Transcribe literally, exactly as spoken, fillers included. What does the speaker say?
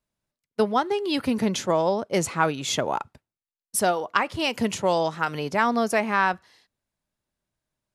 The one thing you can control is how you show up. So I can't control how many downloads I have.